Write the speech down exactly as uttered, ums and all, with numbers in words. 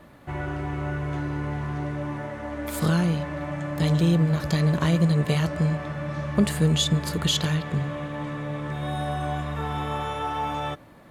Frei, dein Leben nach deinen eigenen Werten und Wünschen zu gestalten.